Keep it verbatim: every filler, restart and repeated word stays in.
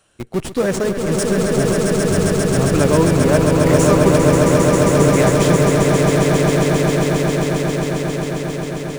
कुछ तो ऐसा एक इंसिडेंट लगाओ यार, ऐसा कुछ